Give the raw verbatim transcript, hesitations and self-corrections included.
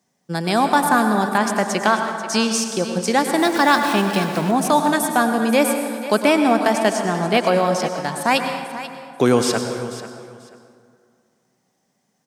ネオバさんの私たちが自意識をこじらせながら偏見と妄想を話す番組です。ごてんの私たちなのでご容赦ください。ご容赦。